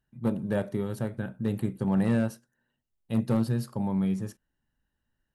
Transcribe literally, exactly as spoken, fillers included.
bueno, de activos exacta- de criptomonedas. Entonces, como me dices